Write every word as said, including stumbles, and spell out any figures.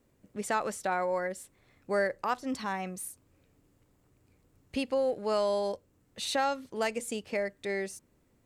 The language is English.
we saw it with Star Wars, where oftentimes people will shove legacy characters